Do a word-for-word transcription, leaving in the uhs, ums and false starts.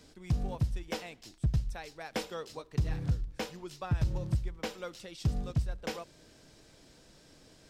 Three-fourths to your ankles. Tight wrap skirt, what could that hurt? You was buying books, giving flirtatious looks at the rub.